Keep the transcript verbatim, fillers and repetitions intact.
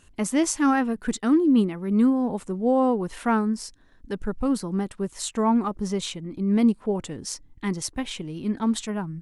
As this, however, could only mean a renewal of the war with France, the proposal met with strong opposition in many quarters, and especially in Amsterdam.